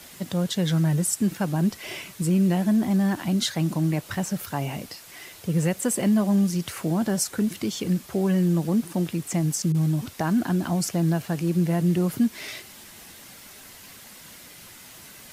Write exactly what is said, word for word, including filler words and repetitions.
Der Deutsche Journalistenverband sehen darin eine Einschränkung der Pressefreiheit. Die Gesetzesänderung sieht vor, dass künftig in Polen Rundfunklizenzen nur noch dann an Ausländer vergeben werden dürfen,